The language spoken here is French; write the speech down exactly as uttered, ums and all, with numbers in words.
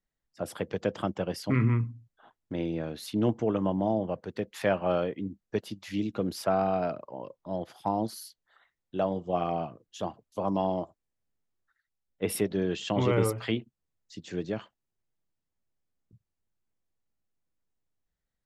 ça serait peut-être intéressant. Mmh. Mais euh, sinon, pour le moment, on va peut-être faire euh, une petite ville comme ça en, en France. Là, on va genre vraiment essayer de changer Ouais, ouais. l'esprit, si tu veux dire.